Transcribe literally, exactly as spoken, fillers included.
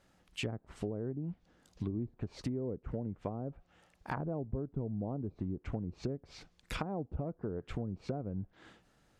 Jack Flaherty, Luis Castillo at twenty-five, Adalberto Mondesi at twenty-six, Kyle Tucker at twenty-seven,